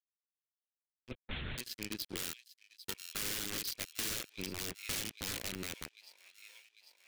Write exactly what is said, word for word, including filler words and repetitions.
In this way, in this way,